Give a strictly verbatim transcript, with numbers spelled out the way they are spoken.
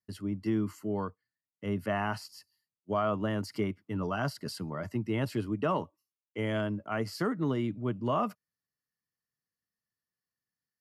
as we do for a vast wild landscape in Alaska somewhere? I think the answer is we don't. And I certainly would love